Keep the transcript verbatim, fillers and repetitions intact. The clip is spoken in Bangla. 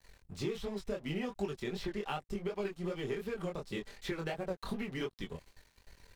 যে সংস্থা বিনিয়োগ করেছেন সেটি আর্থিক ব্যাপারে কিভাবে হেরফের ঘটাচ্ছে সেটা দেখাটা খুবই বিরক্তিকর।